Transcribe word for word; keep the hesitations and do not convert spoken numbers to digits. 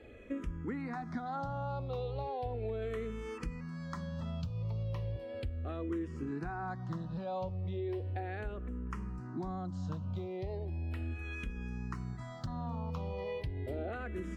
We had come a long way. I wish that I could help you out once again. I can